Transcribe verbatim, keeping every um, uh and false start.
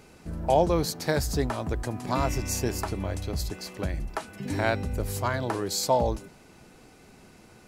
All those testing on the composite system I just explained had the final result